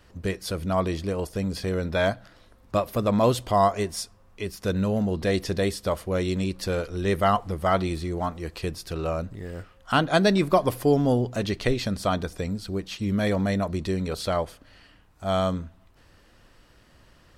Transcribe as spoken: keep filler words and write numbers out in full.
bits of knowledge, little things here and there. But for the most part, it's it's the normal day-to-day stuff where you need to live out the values you want your kids to learn. Yeah. And and then you've got the formal education side of things, which you may or may not be doing yourself. Um,